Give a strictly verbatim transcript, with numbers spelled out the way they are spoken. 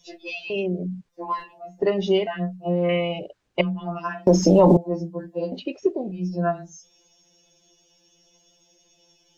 que estrangeira é, é uma marca, assim, alguma coisa importante. O que, que você tem visto nas